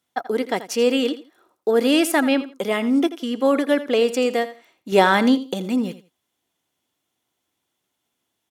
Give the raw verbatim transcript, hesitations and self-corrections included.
ഒരു കച്ചേരിയിൽ ഒരേ സമയം രണ്ട് കീബോർഡുകൾ പ്ലേ ചെയ്ത് യാനി എന്നെ ഞെട്ടി.